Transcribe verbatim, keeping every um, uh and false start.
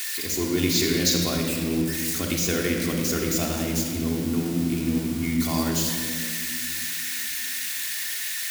if we're really serious about, you know, twenty thirty, twenty thirty-five, you know, no, you know, new cars,